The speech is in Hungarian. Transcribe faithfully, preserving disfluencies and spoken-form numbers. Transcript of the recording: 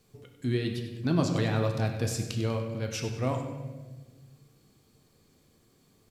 ő egy, nem az ajánlatát teszi ki a webshopra,